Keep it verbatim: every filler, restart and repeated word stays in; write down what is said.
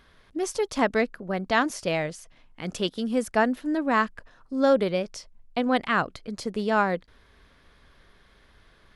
Mister Tebrick went downstairs, and taking his gun from the rack, loaded it, and went out into the yard.